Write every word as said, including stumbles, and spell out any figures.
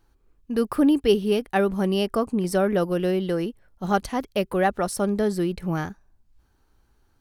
দুখুনী পেহীয়েক আৰু ভনীয়েকক নিজৰ লগলৈ লৈ হঠাৎ একুৰা প্ৰচণ্ড জুই ধোঁৱা